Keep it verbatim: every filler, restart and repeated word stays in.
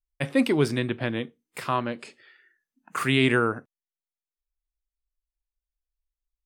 I think it was an independent comic creator